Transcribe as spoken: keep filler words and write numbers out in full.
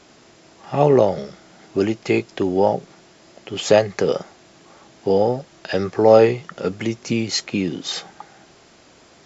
how long will it take to walk to Centre for Employability Skills?